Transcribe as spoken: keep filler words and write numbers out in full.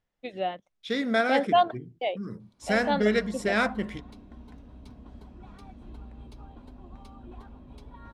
Güzel. Şeyi merak ben ettim. Şey, Hı. Sen ben böyle bir seyahat mi